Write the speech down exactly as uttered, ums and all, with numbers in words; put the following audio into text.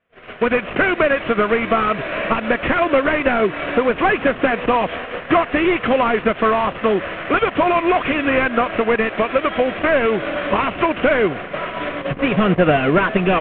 Within two minutes of the rebound, and Mikel Merino, who was later sent off, got the equaliser for Arsenal. Liverpool unlucky in the end not to win it, but Liverpool two, Arsenal two. Steve Hunter there, wrapping up.